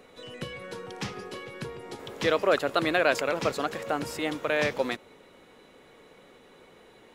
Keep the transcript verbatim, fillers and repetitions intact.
Quiero aprovechar también de agradecer a las personas que están siempre comentando.